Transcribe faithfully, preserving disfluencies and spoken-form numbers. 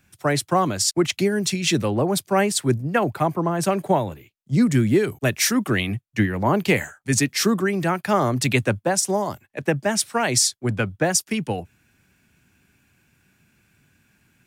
Price Promise, which guarantees you the lowest price with no compromise on quality. You do you. Let TruGreen do your lawn care. Visit True Green dot com to get the best lawn at the best price with the best people.